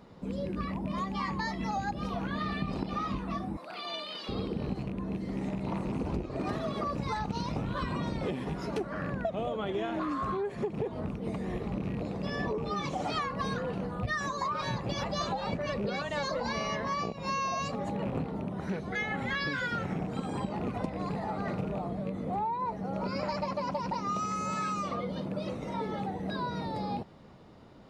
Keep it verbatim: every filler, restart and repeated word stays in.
Oh my god. Grown up in there.